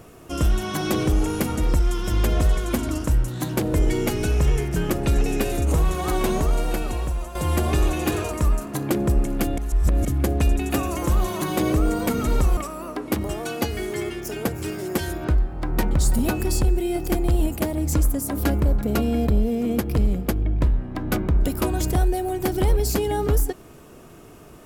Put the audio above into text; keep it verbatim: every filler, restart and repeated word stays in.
Să facă pereche. Te cunoșteam de multă vreme și n-am vrut să